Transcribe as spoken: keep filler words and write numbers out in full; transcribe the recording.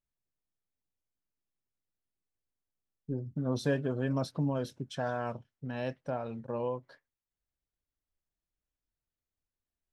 No sé, yo soy más como de escuchar metal, rock.